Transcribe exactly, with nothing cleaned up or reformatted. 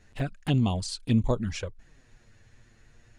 Cat and Mouse in Partnership.